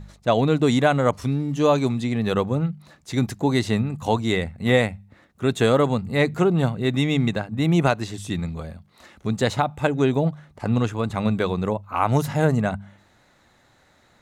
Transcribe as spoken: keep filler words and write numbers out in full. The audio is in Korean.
자, 오늘도 일하느라 분주하게 움직이는 여러분, 지금 듣고 계신 거기에, 예, 그렇죠. 여러분, 예, 그럼요. 예, 님입니다. 님이 받으실 수 있는 거예요. 문자 샵 팔구일공, 단문 오십 원, 장문 백 원으로 아무 사연이나